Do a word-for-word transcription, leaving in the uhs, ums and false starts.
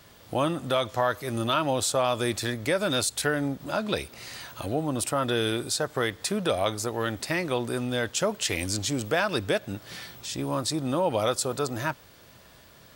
One dog park in Nanaimo saw the togetherness turn ugly. A woman was trying to separate two dogs that were entangled in their choke chains, and she was badly bitten. She wants you to know about it so it doesn't happen.